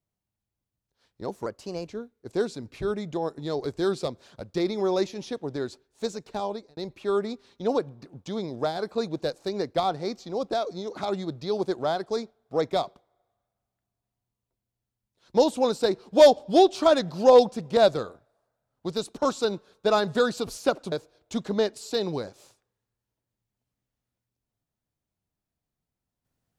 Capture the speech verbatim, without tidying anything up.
You know, for a teenager, if there's impurity, you know, if there's um, a dating relationship where there's physicality and impurity, you know what doing radically with that thing that God hates, you know what that, you know how you would deal with it radically? Break up. Most want to say, well, we'll try to grow together with this person that I'm very susceptible to commit sin with.